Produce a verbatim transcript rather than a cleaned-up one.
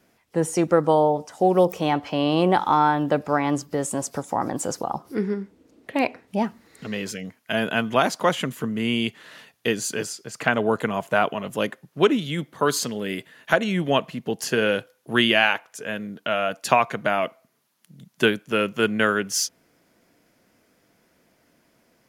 the Super Bowl total campaign on the brand's business performance as well. Mm-hmm. Great. Yeah. Amazing. And, and last question for me is, is, is kind of working off that one of like, what do you personally, how do you want people to react and uh, talk about the, the, the Nerds?